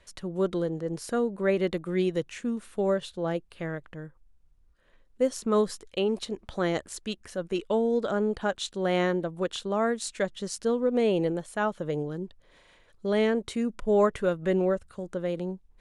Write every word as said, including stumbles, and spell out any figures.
to woodland in so great a degree the true forest-like character. This most ancient plant speaks of the old untouched land of which large stretches still remain in the south of England, land too poor to have been worth cultivating,